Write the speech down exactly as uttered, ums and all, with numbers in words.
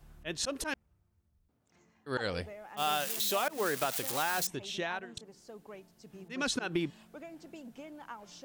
And sometimes... Rarely. Uh, so I worry about the glass that shatters. They must not be... We're going to begin our show.